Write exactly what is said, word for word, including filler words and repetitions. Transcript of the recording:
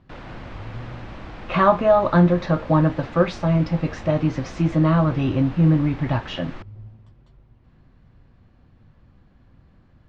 Cowgill undertook one of the first scientific studies of seasonality in human reproduction.